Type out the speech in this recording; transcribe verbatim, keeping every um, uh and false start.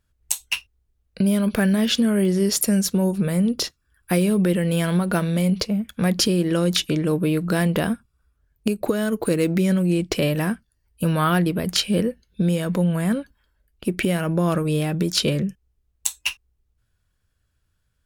Nino pa National Resistance Movement aye obedo nino ma gamente ma tye i loc i lobo Uganda gikwero kwede binogi i tela i mwaka alip acel mia abongwen ki pyera aboro wiye abicel.